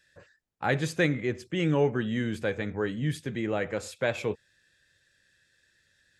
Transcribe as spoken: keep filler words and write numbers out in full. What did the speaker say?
I just think it's being overused, I think, where it used to be like a special